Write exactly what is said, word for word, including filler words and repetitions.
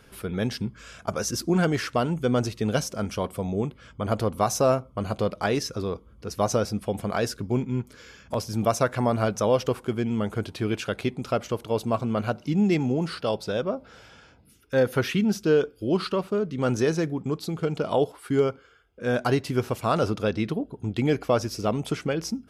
für einen Menschen. Aber es ist unheimlich spannend, wenn man sich den Rest anschaut vom Mond. Man hat dort Wasser, man hat dort Eis, also das Wasser ist in Form von Eis gebunden. Aus diesem Wasser kann man halt Sauerstoff gewinnen, man könnte theoretisch Raketentreibstoff draus machen. Man hat in dem Mondstaub selber äh, verschiedenste Rohstoffe, die man sehr, sehr gut nutzen könnte, auch für äh, additive Verfahren, also drei D Druck, um Dinge quasi zusammenzuschmelzen.